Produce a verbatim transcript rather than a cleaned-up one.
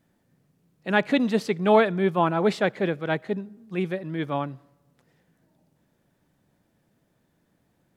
And I couldn't just ignore it and move on. I wish I could have, but I couldn't leave it and move on.